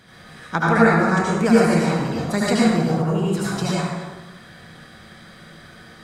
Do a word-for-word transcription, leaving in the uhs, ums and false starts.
啊，不然的话就不要在家里面，在家里面容易吵架。